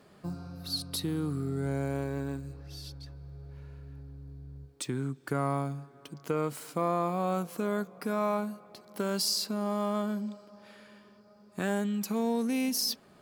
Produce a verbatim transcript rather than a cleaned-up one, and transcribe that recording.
To rest, to God the Father, God the Son, and Holy Spirit.